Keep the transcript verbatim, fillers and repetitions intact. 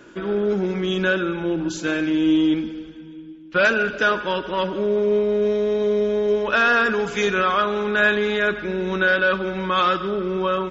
من المرسلين فالتقطه آل فرعون ليكون لهم عدوا